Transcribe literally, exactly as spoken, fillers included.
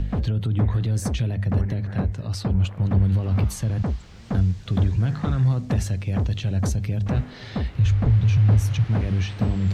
Tudjuk, hogy az cselekedetek, tehát az, hogy most mondom, hogy valakit szeret, nem tudjuk meg, hanem ha teszek érte, cselekszek érte, és pontosan ez csak megerősítem, amit